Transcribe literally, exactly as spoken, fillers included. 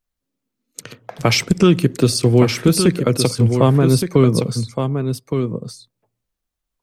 Waschmittel gibt es sowohl flüssig als auch in Form eines Pulvers.